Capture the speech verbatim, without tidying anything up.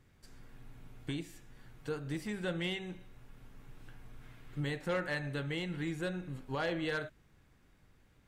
piece. So this is the main method and the main reason why we are